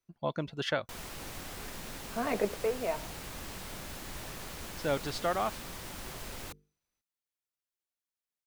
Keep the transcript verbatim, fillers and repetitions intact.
welcome to the show. Hi, good to be here. So to start off,